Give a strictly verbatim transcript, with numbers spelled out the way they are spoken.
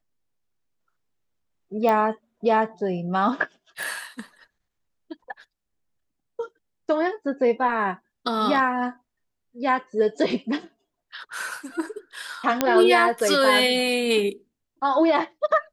鸭鸭嘴猫，怎么样子嘴巴啊？嗯，鸭鸭子的嘴巴，长乌鸦了鸭嘴巴。嘴，哦，乌鸦